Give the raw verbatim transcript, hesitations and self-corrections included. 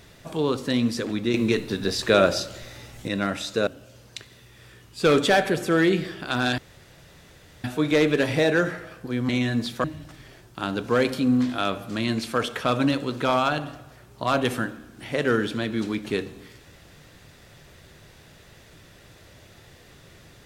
A couple of things that we didn't get to discuss in our study. So chapter three, uh, if we gave it a header, we man's first, uh, the breaking of man's first covenant with God. A lot of different headers maybe we could